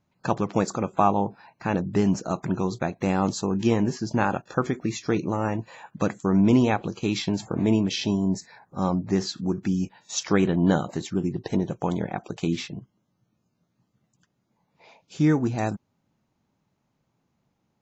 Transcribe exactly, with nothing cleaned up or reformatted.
couple of points going to follow, kind of bends up and goes back down. So again, this is not a perfectly straight line, but for many applications, for many machines, um, this would be straight enough. It's really dependent upon your application. Here we have